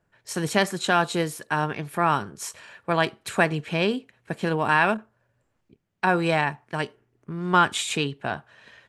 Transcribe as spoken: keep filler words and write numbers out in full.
So the Tesla chargers um, in France were like twenty p per kilowatt hour. Oh yeah, like much cheaper.